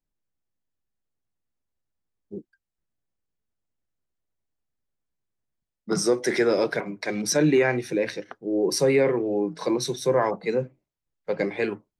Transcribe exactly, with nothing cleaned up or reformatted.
بالظبط كده. اه كان كان مسلي يعني في الاخر، وقصير وتخلصه بسرعه وكده، فكان حلو.